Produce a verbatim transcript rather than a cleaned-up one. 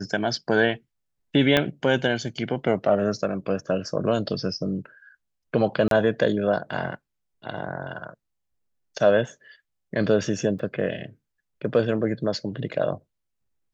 sistemas puede, si bien puede tener su equipo, pero a veces también puede estar solo, entonces son como que nadie te ayuda a, a, ¿sabes? Entonces sí siento que, que puede ser un poquito más complicado.